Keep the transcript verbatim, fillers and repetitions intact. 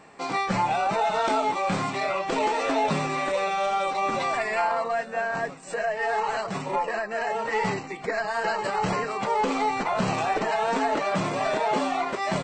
يا ولد سيع وكان اللي تقال